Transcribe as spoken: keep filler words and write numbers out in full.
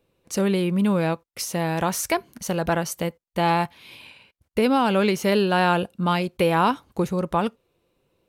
see oli minu jaoks raske, sellepärast et temal oli sel ajal, ma ei tea, kui suur palk,